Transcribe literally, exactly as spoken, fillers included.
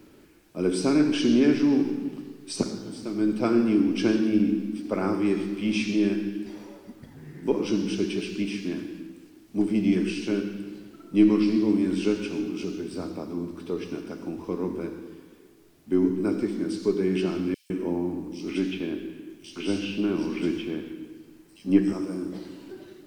Ale w Starym Przymierzu starotestamentalni uczeni w prawie, w Piśmie, Bożym przecież Piśmie, mówili jeszcze, niemożliwą jest rzeczą, żeby zapadł ktoś na taką chorobę, był natychmiast podejrzany o życie grzeszne, o życie nieprawne.